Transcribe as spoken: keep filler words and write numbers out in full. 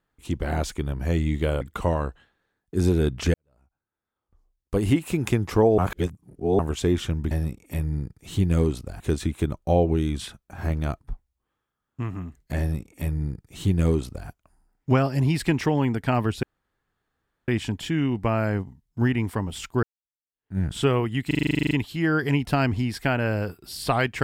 keep asking him, hey, you got a car. Is it a Jetta? But he can control the conversation, and, and he knows that because he can always hang up. Mm-hmm. And and he knows that. Well, and he's controlling the conversation too by reading from a script. Mm. So you can hear anytime he's kind of sidetracked